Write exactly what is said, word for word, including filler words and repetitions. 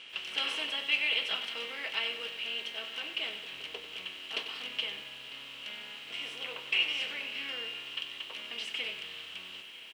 So since I figured it's October, I would paint a pumpkin. A pumpkin. His little baby right here. I'm just kidding.